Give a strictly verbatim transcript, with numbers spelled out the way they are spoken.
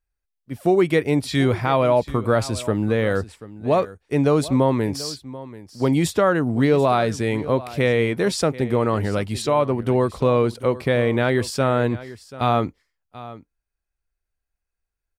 Before we get into how it all progresses from there, what in those moments, when you started realizing, okay, there's something going on here, like you saw the door closed, okay, now your son, um,